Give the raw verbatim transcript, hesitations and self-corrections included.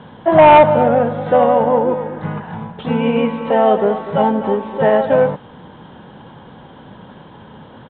Love her so. Please tell the sun to set her